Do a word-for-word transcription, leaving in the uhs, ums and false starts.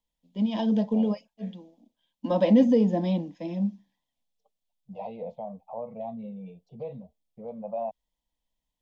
الدنيا اخده كل واحد وما بقيناش زي زمان، فاهم؟ دي حقيقة فعلا، الحوار يعني كبرنا كبرنا بقى.